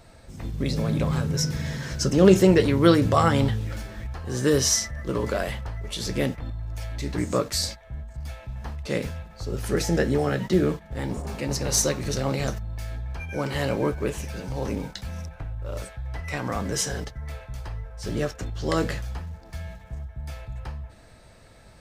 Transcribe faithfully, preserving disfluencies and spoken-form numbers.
Reason why you don't have this. So the only thing that you're really buying is this little guy, which is again two, three bucks. Okay, so the first thing that you want to do, and again it's gonna suck because I only have one hand to work with because I'm holding the camera on this hand. So you have to plug